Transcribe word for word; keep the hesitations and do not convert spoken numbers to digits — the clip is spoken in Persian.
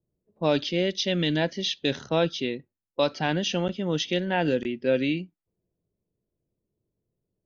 پاکه چه منتش به خاکه با طعنه شما که مشکل نداری داری؟